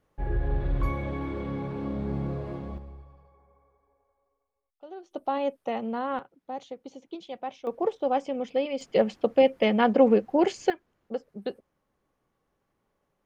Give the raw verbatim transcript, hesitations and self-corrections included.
Коли ви вступаєте на перший після закінчення першого курсу, у вас є можливість, е, вступити на другий курс без б